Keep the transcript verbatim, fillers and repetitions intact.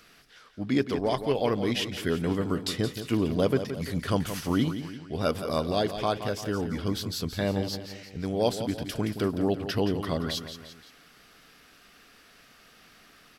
We'll be at the Rockwell Automation Fair November tenth through eleventh. You can come free. We'll have a live podcast there. We'll be hosting some panels. And then we'll also be at the twenty-third World Petroleum Congress